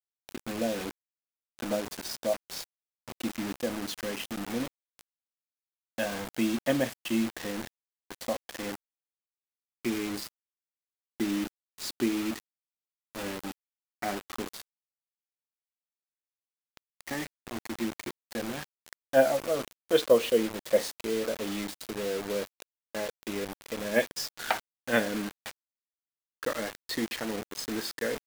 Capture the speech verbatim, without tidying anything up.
layers, the motor stops. I'll give you a demonstration in a minute. Uh, the M F G pin, the top pin, is the speed um, output. Okay, I'll give you a quick demo. Uh, I'll, first I'll show you the test gear that I use to uh, work out the um, pin outs. Um, got a two channel oscilloscope